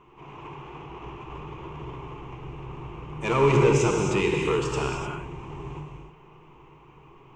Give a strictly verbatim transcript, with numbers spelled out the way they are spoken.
It always does something to you the first time.